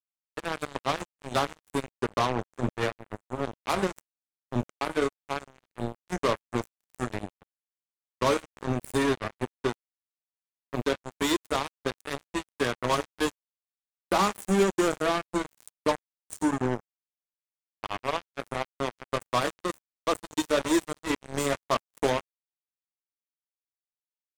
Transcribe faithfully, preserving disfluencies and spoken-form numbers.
in einem reichen Land sind gebaut und werden bewohnt. Alles und alle scheinen im Überfluss zu leben. Gold und Silber gibt es. Und der Prophet sagt letztendlich sehr deutlich, dafür gehört es Gott zu loben. Aber er sagt noch etwas weiteres, was in dieser Lesung eben mehrfach vorkommt.